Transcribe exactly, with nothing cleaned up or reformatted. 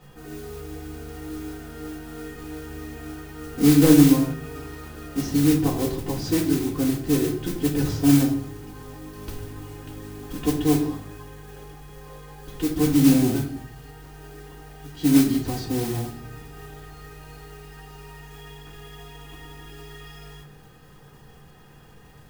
Et également, essayez par votre pensée de vous connecter avec toutes les personnes tout autour, tout autour du monde qui méditent en ce moment.